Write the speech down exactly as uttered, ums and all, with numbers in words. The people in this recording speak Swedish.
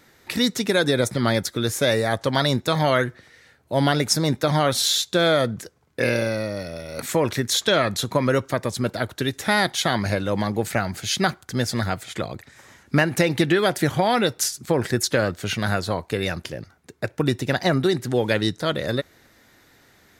Kritiker av det resonemanget skulle säga att om man inte har, om man liksom inte har stöd, eh, folkligt stöd, så kommer det uppfattas som ett auktoritärt samhälle om man går fram för snabbt med såna här förslag. Men tänker du att vi har ett folkligt stöd för såna här saker egentligen? Att politikerna ändå inte vågar vidta det, eller?